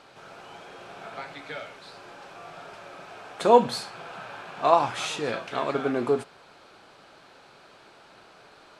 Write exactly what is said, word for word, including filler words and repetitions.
And back it goes. Tubbs! Oh shit, that would have been a good...